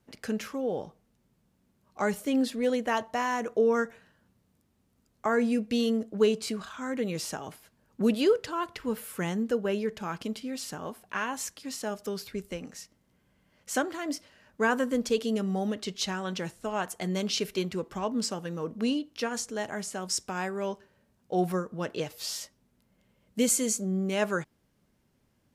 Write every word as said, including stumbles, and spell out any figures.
control? Are things really that bad, or are you being way too hard on yourself? Would you talk to a friend the way you're talking to yourself? Ask yourself those three things. Sometimes, rather than taking a moment to challenge our thoughts and then shift into a problem-solving mode, we just let ourselves spiral over what ifs. This is never